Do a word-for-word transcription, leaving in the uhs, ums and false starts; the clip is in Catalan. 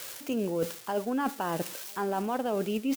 tingut alguna part en la mort d'Euridi